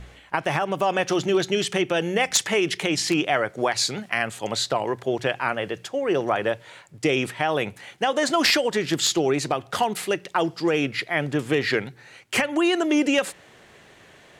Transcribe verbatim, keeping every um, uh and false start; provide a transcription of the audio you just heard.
At the helm of our Metro's newest newspaper, Next Page K C, Eric Wesson, and former Star reporter and editorial writer Dave Helling. Now, there's no shortage of stories about conflict, outrage, and division. Can we in the media